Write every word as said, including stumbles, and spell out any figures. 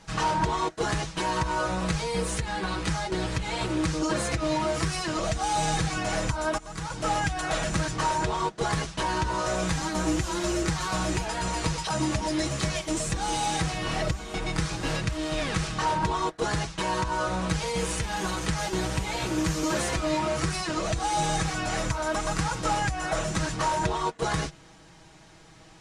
I won't black out, instead I'm gonna hang. Let's go a little harder, on fire. I won't black out, I'm on fire. I'm only getting started. I won't black out, instead I'm gonna hang. Let's go a little harder, on fire. I won't black